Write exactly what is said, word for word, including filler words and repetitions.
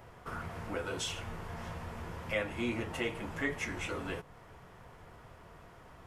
with us, and he had taken pictures of them.